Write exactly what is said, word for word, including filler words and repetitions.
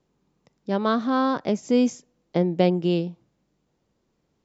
Yamaha Asus and Bengay